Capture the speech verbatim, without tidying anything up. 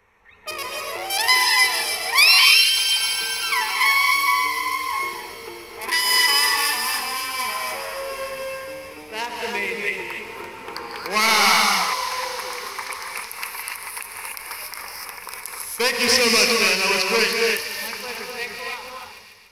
That's amazing. Wow. Thank you so much, man. That was great.